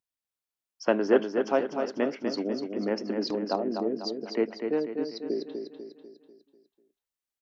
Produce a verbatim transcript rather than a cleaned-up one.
Seine Selbstbezeichnung als Menschensohn gemäß der Vision Daniels bestätigte dieses Bild.